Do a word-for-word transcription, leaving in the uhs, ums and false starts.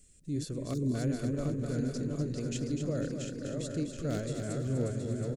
The use of automatic and pump guns in hunting should be barred. Our state pride, our joy.